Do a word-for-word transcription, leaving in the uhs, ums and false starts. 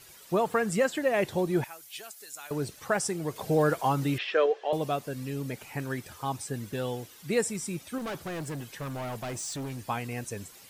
Well, friends, yesterday I told you how just as I was pressing record on the show all about the new McHenry Thompson bill, the S E C threw my plans into turmoil by suing Binance and